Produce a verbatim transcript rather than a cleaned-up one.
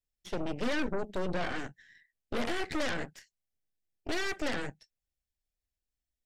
שמגיע הוא תודעה. לאט לאט, לאט לאט.